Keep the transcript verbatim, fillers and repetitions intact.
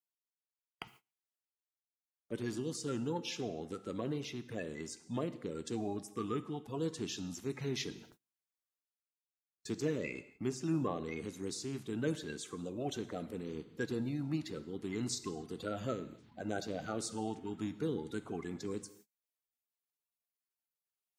but is also not sure that the money she pays might go towards the local politician's vacation. Today, Miss Lumani has received a notice from the water company that a new meter will be installed at her home, and that her household will be billed according to its